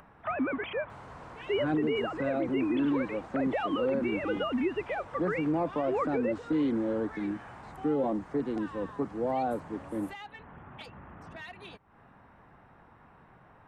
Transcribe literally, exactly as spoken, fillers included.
Hundreds of thousands, millions of things to learn. This is not like some machine where we can screw on fittings or put wires between.